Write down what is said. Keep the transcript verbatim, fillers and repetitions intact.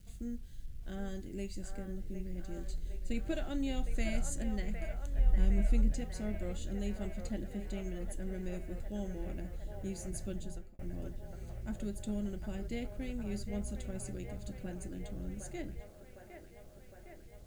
and it leaves your skin looking radiant. So you put it on your face and neck um, with fingertips or a brush and leave on for ten to fifteen minutes and remove with warm water using sponges or cotton wool. Afterwards tone and apply day cream, use once or twice a week after cleansing and toning the skin.